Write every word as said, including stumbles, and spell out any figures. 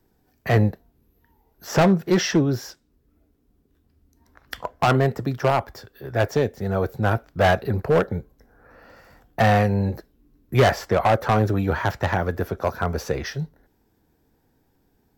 And some issues are meant to be dropped. That's it. You know, it's not that important. And yes, there are times where you have to have a difficult conversation.